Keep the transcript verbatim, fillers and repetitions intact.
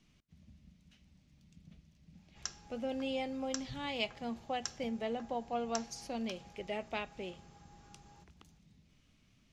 Byddwn ni yn mwynhau ac yn chwerthin fel y bobl welson ni gyda'r babi.